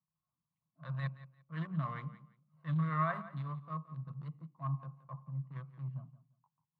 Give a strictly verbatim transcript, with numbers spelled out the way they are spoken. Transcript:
As a preliminary, familiarize yourself with the basic concepts of nuclear fusion.